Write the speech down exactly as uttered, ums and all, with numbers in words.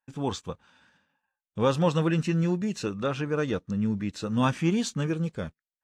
притворство. Возможно, Валентин не убийца, даже, вероятно, не убийца, но аферист наверняка.